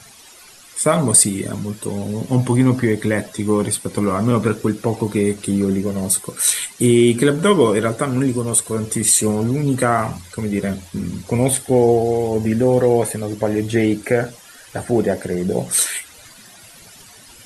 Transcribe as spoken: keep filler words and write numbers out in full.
Salmo sì, è molto, un pochino più eclettico rispetto a loro, almeno per quel poco che, che io li conosco. E i Club Dogo in realtà non li conosco tantissimo, l'unica, come dire, mh, conosco di loro, se non sbaglio, Jake, la Furia credo,